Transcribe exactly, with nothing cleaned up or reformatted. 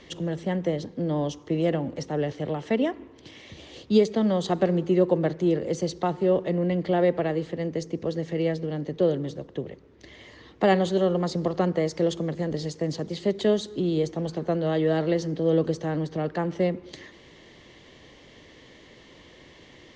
Los comerciantes nos pidieron establecer la feria y esto nos ha permitido convertir ese espacio en un enclave para diferentes tipos de ferias durante todo el mes de octubre. Para nosotros lo más importante es que los comerciantes estén satisfechos y estamos tratando de ayudarles en todo lo que está a nuestro alcance